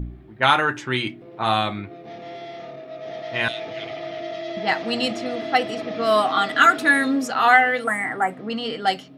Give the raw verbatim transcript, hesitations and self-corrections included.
We gotta retreat. Um, and yeah, we need to fight these people on our terms. Our land, like we need, like